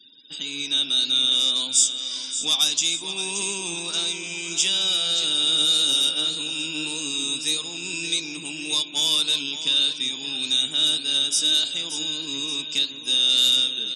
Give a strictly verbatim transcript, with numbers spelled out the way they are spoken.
حين مناص وعجبوا أن جاءهم منذر منهم وقال الكافرون هذا ساحر كذاب